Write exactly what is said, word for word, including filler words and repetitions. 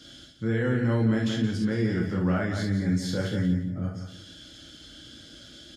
There no mention is made of the rising and setting of